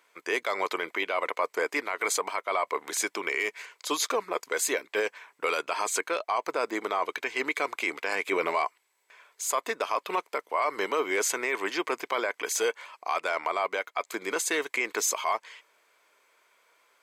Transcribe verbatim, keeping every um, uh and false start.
ඒ ගංවතුරෙන් පීඩාවට පත්ව ඇති නගර සභා කලාප විසිතුනේ සුසුකම්ලත් වැසියන්ට ඩොලර් දහසක ආපදා දීමනාවකට හිමිකම් කීමට හැකි වනවා. සති දහතුනක් දක්වා මෙම ව්‍යසනයේ ඍජු ප්‍රතිඵලයක් ලෙස ආදායම් අලාභයක් අත්විඳින සේවකයන්ට සහ